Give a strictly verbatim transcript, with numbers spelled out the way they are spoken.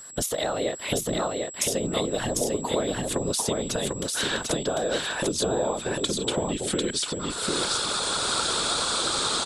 Mister Elliot, Mister Elliot, seen neither have seen neither from the seventeenth, from the seventeenth, the day of the twenty-first.